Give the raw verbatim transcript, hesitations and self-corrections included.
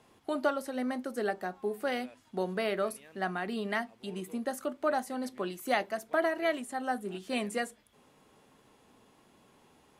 Junto a los elementos de la Capufé, bomberos, la Marina y distintas corporaciones policíacas para realizar las diligencias